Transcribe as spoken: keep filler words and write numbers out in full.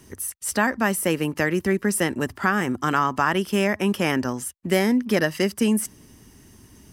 Start by saving thirty-three percent with Prime on all body care and candles. Then get a fifteen